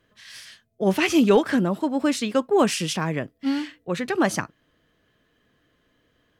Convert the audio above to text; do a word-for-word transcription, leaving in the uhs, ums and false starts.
我发现有可能会不会是一个过失杀人。嗯，我是这么想，